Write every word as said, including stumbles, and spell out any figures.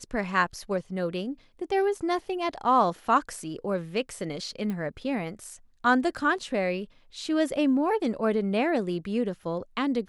It's perhaps worth noting that there was nothing at all foxy or vixenish in her appearance. On the contrary, she was a more than ordinarily beautiful and